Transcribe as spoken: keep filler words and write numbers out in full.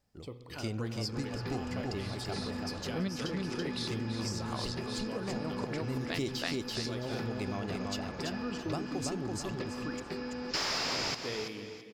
So kind of brings me the book, try to make some I'm intrigued in South. Denver's going to something freak. They